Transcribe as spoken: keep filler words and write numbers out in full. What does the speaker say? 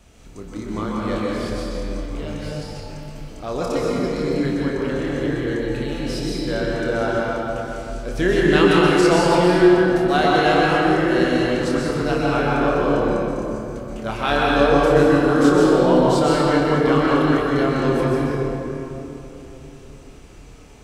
would be my guess. Yes. Uh, let's take a look at the imagery point here. You can see that uh, Ethereum mounted yourself here, flag it out here, and just looking for that high low. The high low trend reversal alongside, going down, breaking down low.